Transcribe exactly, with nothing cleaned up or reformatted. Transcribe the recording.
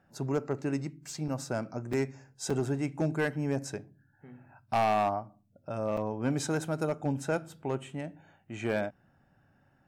co bude pro ty lidi přínosem a kdy se dozvědí konkrétní věci. Hmm. A uh, vymysleli jsme teda koncept společně, že